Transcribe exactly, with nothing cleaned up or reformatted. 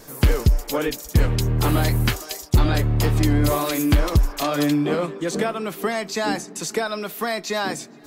do, what it do. I'm like, I'm like, if you only knew, all you knew. Yo, Scott, I'm the franchise, so Scott, I'm the franchise.